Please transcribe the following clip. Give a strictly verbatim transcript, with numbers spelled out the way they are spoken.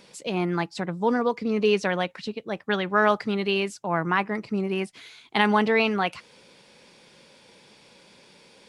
in like sort of vulnerable communities or like particular, like really rural communities or migrant communities. And I'm wondering like